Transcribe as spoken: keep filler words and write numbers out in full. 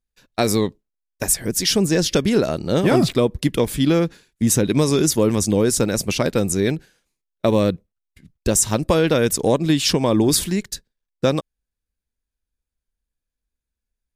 Also, das hört sich schon sehr stabil an, ne? Ja. Und ich glaube, gibt auch viele, wie es halt immer so ist, wollen was Neues dann erstmal scheitern sehen. Aber dass Handball da jetzt ordentlich schon mal losfliegt, dann